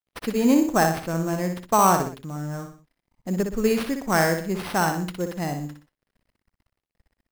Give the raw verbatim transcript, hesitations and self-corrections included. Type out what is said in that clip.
to be an inquest on Leonard's body tomorrow, and the police required his son to attend.